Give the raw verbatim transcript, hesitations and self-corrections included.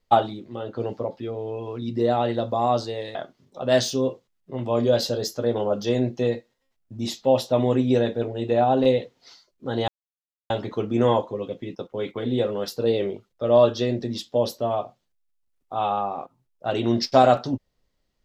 mancano proprio gli ideali, la base. Adesso non voglio essere estremo, ma gente disposta a morire per un ideale, ma neanche col binocolo, capito? Poi quelli erano estremi, però gente disposta a, a rinunciare a tutto